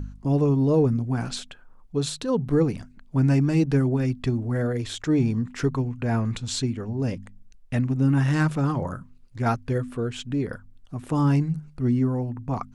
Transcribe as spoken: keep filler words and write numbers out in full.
although low in the west, was still brilliant when they made their way to where a stream trickled down to Cedar Lake, and within a half hour got their first deer, a fine three-year-old buck.